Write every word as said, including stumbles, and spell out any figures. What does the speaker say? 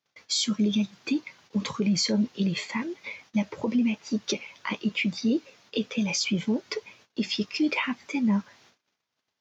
Sur l'égalité entre les hommes et les femmes, la problématique à étudier était la suivante. If you could have dinner